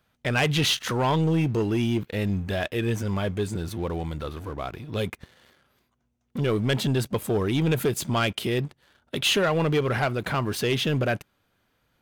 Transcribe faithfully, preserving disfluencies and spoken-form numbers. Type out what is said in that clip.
And I just strongly believe in that it isn't my business what a woman does with her body. Like, you know, we've mentioned this before. Even if it's my kid, like, sure, I want to be able to have the conversation, but at